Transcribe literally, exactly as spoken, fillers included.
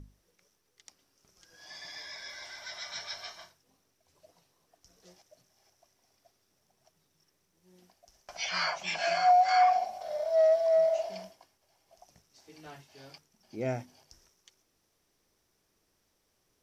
It's been nice, Joe. Yeah.